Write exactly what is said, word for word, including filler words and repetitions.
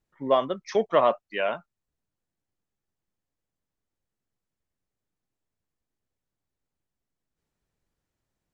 kullandım. Çok rahattı ya.